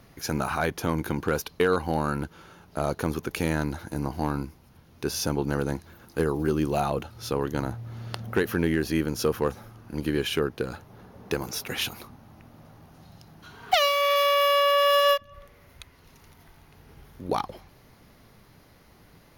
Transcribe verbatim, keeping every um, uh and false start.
and the high-tone compressed air horn uh, comes with the can and the horn disassembled and everything. They are really loud, so we're gonna, great for New Year's Eve and so forth. I'm gonna give you a short uh, demonstration. Wow.